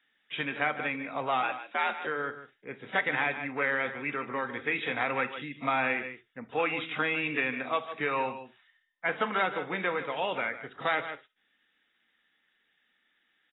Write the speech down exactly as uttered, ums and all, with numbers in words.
is happening a lot faster. It's the second hat you wear as a leader of an organization. How do I keep my employees trained and upskilled? As someone who has a window into all that, because class